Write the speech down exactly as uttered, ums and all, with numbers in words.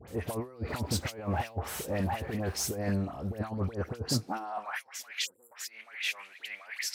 if I really concentrate on health and happiness, then then I'm a better person. Um, my health makes sure I'm healthy, make sure I'm getting my